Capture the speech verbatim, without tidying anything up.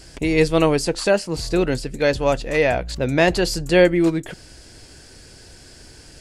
He is one of his successful students if you guys watch Ajax. The Manchester Derby will be